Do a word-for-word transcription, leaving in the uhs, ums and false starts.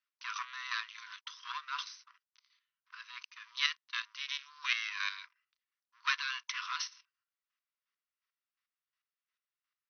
Carmet a lieu le trois mars avec Miette, Deliou et euh, Guadalterras.